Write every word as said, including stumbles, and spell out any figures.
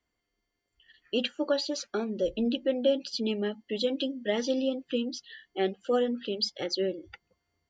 It focuses on the independent cinema, presenting Brazilian films and foreign films as well.